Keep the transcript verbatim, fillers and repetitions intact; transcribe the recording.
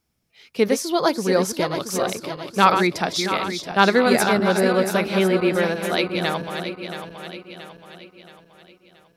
Okay, this is what like real skin looks like, like not retouched skin. Not, retouched. Not everyone's yeah. skin literally looks like Hailey Bieber that's like, you know,